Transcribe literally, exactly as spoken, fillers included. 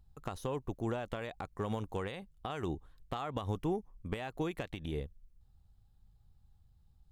কাঁচৰ টুকুৰা এটাৰে আক্ৰমণ কৰে আৰু তাৰ বাহুটো বেয়াকৈ কাটি দিয়ে।